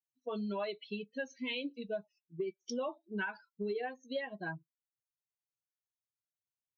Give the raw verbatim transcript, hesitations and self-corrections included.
von Neupetershain über Wetzlar nach Hoyerswerda.